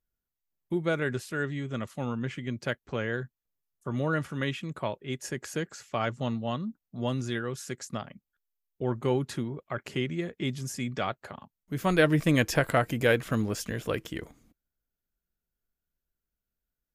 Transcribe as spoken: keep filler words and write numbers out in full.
Who better to serve you than a former Michigan Tech player? For more information, call eight six six, five one one, one zero six nine or go to arcadia agency dot com. We fund everything a Tech Hockey Guide from listeners like you.